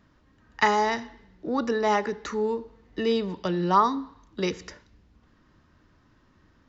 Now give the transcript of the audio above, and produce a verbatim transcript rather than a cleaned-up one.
I would like to leave a long list.